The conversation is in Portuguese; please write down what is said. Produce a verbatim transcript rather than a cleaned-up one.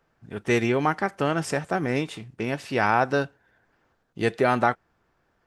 Eu teria uma katana, certamente, bem afiada. Ia ter andar.